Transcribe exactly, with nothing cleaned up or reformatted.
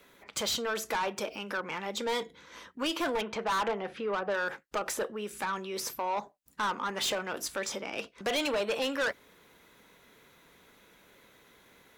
Practitioner's Guide to Anger Management. We can link to that and a few other books that we've found useful um, on the show notes for today. But anyway, the anger